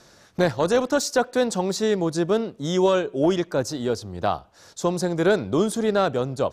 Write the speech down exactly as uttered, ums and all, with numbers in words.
네, 어제부터 시작된 정시 모집은 이월 오일까지 이어집니다. 수험생들은 논술이나 면접,